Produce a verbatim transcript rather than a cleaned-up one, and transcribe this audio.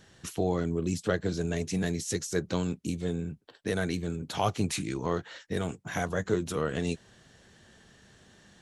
for and released records in nineteen ninety-six that don't even, they're not even talking to you, or they don't have records or any